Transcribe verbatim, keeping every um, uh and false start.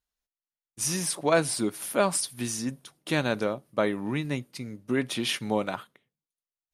This was the first visit to Canada by a reigning British monarch.